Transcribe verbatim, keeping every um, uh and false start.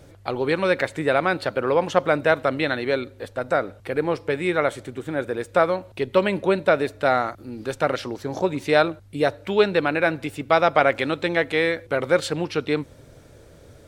al Gobierno de Castilla-La Mancha, pero lo vamos a plantear también a nivel estatal. Queremos pedir a las instituciones del Estado que tomen cuenta de esta, de esta resolución judicial y actúen de manera anticipada para que no tenga que perderse mucho tiempo